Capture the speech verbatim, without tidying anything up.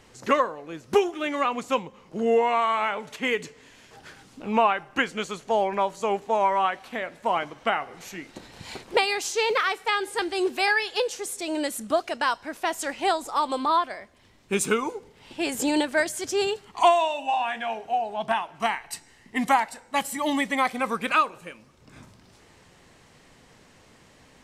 This girl is bootling around with some wild kid. And my business has fallen off so far I can't find the balance sheet. Mayor Shin, I found something very interesting in this book about Professor Hill's alma mater. His who? His university. Oh, I know all about that. In fact, that's the only thing I can ever get out of him.